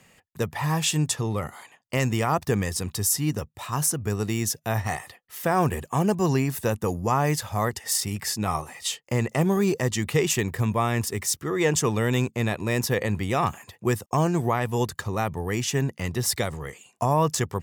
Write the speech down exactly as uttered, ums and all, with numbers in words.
The passion to learn and the optimism to see the possibilities ahead. Founded on a belief that the wise heart seeks knowledge. And Emory Education combines experiential learning in Atlanta and beyond with unrivaled collaboration and discovery. All to prepare